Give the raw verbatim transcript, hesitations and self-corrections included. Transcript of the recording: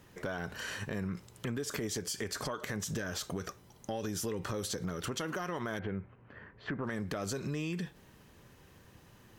that. And in this case, it's it's Clark Kent's desk with all these little post-it notes, which I've got to imagine Superman doesn't need.